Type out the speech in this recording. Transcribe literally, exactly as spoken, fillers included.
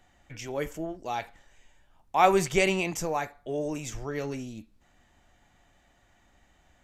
joyful. Like, I was getting into, like, all these really